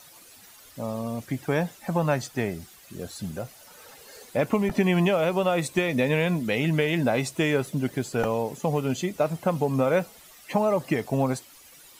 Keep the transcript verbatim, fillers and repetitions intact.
어, 빅토의 Have a Nice Day 였습니다. 애플미트님은요, Have a Nice Day, 내년에는 매일매일 나이스 데이였으면 좋겠어요. 송호준 씨, 따뜻한 봄날에 평화롭게 공원에서